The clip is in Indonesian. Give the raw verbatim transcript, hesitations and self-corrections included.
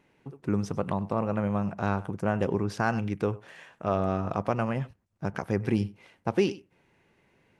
Belum sempat nonton karena memang, eee, kebetulan ada urusan gitu, eee, apa namanya, eee, Kak Febri. Tapi